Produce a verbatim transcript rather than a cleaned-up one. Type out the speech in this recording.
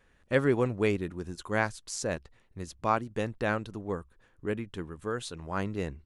Everyone waited with his grasp set and his body bent down to the work, ready to reverse and wind in.